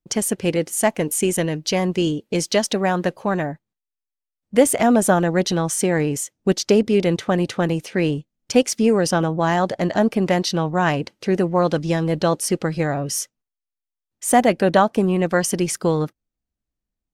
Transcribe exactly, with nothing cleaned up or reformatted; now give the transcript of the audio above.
anticipated second season of Gen V is just around the corner. This Amazon original series, which debuted in twenty twenty-three, takes viewers on a wild and unconventional ride through the world of young adult superheroes. Set at Godolphin University School of